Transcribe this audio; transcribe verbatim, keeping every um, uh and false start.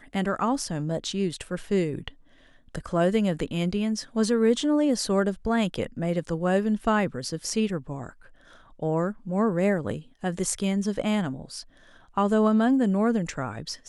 and are also much used for food. The clothing of the Indians was originally a sort of blanket made of the woven fibers of cedar bark, or, more rarely, of the skins of animals, although among the northern tribes